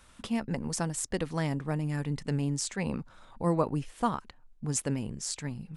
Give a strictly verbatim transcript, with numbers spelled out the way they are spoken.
encampment was on a spit of land running out into the main stream, or what we thought was the main stream.